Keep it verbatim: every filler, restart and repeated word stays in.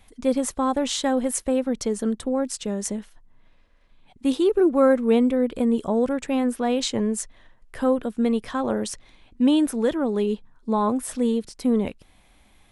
did his father show his favoritism towards Joseph. The Hebrew word rendered in the older translations, coat of many colors, means literally long-sleeved tunic.